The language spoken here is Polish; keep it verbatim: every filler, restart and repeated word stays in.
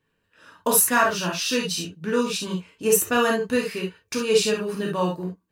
Oskarża, szydzi, bluźni, jest pełen pychy, czuje się równy Bogu.